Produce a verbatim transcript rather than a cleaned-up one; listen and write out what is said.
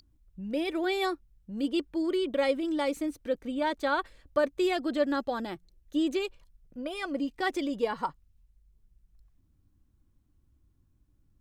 में रोहें आं! मिगी पूरी ड्राइविंग लाइसैंस प्रक्रिया चा परतियै गुजरना पौना ऐ की जे में अमरीका चली गेआ हा।